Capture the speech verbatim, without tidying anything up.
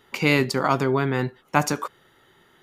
kids or other women, that's a